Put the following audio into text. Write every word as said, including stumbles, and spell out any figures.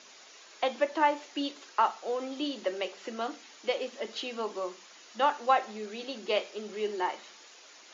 Advertised speeds are only the maximum that is achievable, not what you really get in real life.